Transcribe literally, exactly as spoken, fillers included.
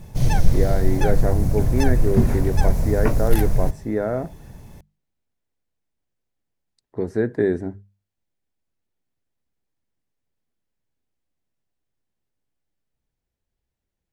E aí gastava um pouquinho, né? Que eu queria passear e tal, ia passear, com certeza.